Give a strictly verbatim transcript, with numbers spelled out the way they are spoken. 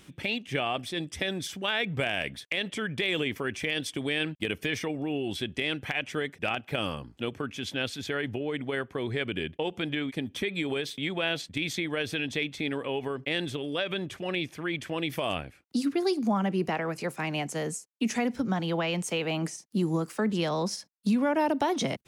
paint jobs, and ten swag bags. Enter daily for a chance to win. Get official rules at dan patrick dot com. No purchase necessary. Void where prohibited. Open to contiguous U S D C residents eighteen or over. Ends eleven twenty-three twenty-five. You really want to be better with your finances. You try to put money away in savings. You look for deals. You wrote out a budget.